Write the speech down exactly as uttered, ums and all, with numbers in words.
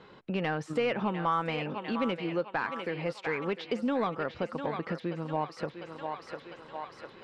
you know, stay-at-home you know, momming, stay-at-home even momming, if you look back through history, which is no longer applicable because we've evolved so far.